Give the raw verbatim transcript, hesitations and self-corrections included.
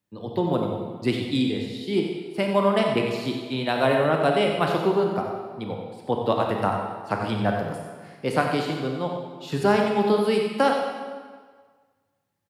のお供にもぜひいいですし、戦後のね、歴史、流れの中で、まあ、食文化にもスポットを当てた作品になってます。え産経新聞の取材に基づいた